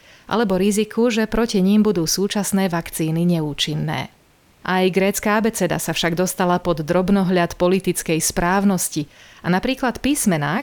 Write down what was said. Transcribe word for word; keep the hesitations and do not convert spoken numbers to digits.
alebo riziku, že proti ním budú súčasné vakcíny neúčinné. Aj grécka abeceda sa však dostala pod drobnohľad politickej správnosti a napríklad písmená,